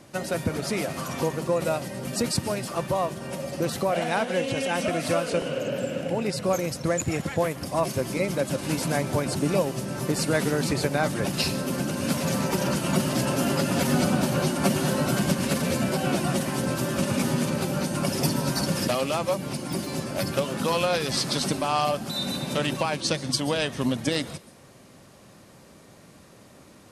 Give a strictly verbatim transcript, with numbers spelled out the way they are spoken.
ng Santa Lucia. Coca-Cola six points above their scoring average as Anthony Johnson only scoring his twentieth point of the game. That's at least nine points below his regular season average. Lavalava, and Coca-Cola is just about thirty-five seconds away from a date.